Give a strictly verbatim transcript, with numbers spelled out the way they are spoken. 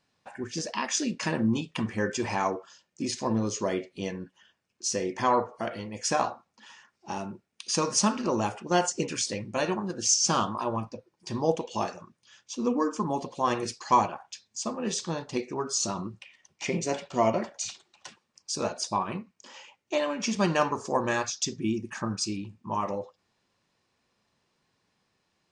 which is actually kind of neat compared to how these formulas write in, say, Power uh, in Excel. Um, so the sum to the left, well, that's interesting, but I don't want the sum, I want the, to multiply them. So the word for multiplying is product. So I'm just going to take the word sum, change that to product, so that's fine. And I'm going to choose my number format to be the currency model.